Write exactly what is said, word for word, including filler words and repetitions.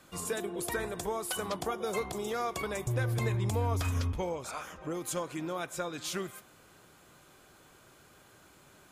He said it was Saint the boss, and my brother hooked me up, and they definitely more. Pause. Real talk, you know I tell the truth.